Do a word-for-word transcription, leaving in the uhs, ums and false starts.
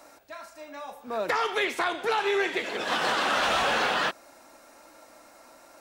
Dustin Hoffman. Don't be so bloody ridiculous!